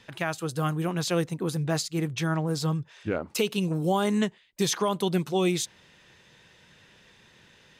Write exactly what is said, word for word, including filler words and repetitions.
podcast was done. We don't necessarily think it was investigative journalism. Yeah. Taking one disgruntled employee.